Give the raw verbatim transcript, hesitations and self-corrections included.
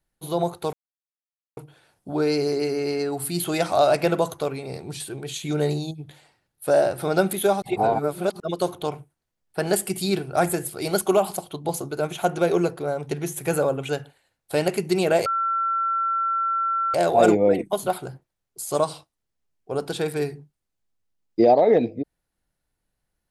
منظم اكتر، و... وفي سياح اجانب اكتر، يعني مش مش يونانيين. ف... فما دام في سياح كتير اه. فبيبقى في خدمات اكتر. فالناس كتير عايزه تتف... يعني الناس كلها هتروح تتبسط بتاع، مفيش حد بقى يقول لك ما تلبسش كذا ولا مش ده. فهناك الدنيا رايقه، وقالوا ايوه يعني ايوه. مصر احلى الصراحه. ولا انت شايف ايه؟ يا راجل،